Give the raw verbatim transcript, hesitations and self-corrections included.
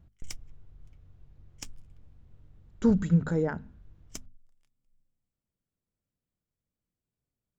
тупенькая